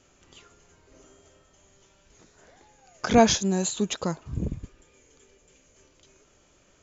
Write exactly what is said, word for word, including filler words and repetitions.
крашеная сучка